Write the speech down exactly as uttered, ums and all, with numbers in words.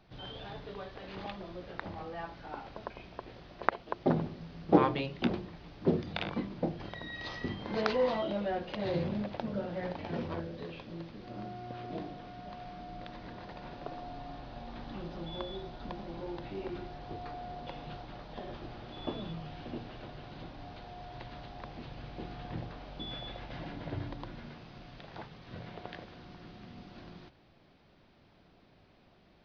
Mommy. They were on M L K. We'll go to Harris County Fire Edition.